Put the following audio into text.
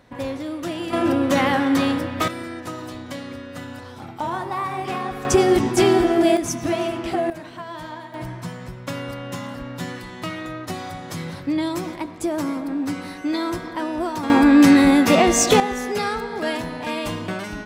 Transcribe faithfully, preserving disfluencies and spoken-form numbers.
There's a way around it. All I have to do is break her heart. No, I don't. No, I won't. There's just